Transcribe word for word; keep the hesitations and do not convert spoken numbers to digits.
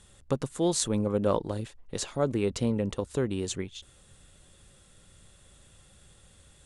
but the full swing of adult life is hardly attained until thirty is reached.